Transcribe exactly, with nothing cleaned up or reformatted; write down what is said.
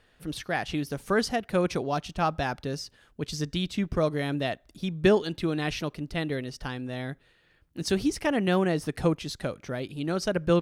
from scratch. He was the first head coach at Ouachita Baptist, which is a D two program that he built into a national contender in his time there. And so he's kind of known as the coach's coach, right? He knows how to build